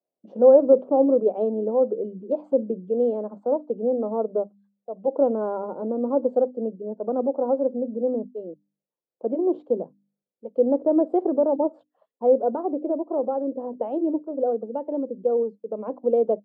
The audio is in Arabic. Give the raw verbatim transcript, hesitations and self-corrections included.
مش اللي هو يفضل طول عمره بيعاني، اللي هو ب بيحسب بالجنيه، أنا صرفت جنيه النهارده، طب بكرة أنا أنا النهارده صرفت مية جنيه، طب أنا بكرة هاصرف مية جنيه من فين؟ فدي المشكلة. لكن إنك لمّا تسافر برّه مصر هيبقى بعد كده بكرة وبعده أنت هتعاني ممكن في الأول، بس بعد كده لمّا تتجوز يبقى معاك ولادك،